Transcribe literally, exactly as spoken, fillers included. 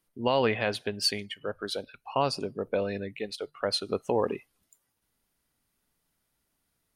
Lolly has been seen to represent a positive rebellion against oppressive authority.